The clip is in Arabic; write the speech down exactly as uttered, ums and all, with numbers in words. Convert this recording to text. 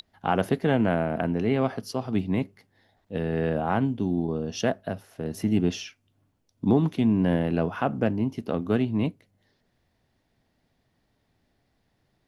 على فكرة أنا أنا ليا واحد صاحبي هناك، آه، عنده شقة في سيدي بشر. ممكن آه، لو حابة إن أنتي تأجري هناك.